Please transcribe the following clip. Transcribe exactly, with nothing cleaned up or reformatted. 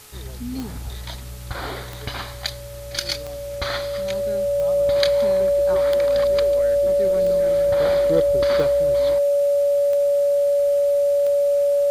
Grip is definitely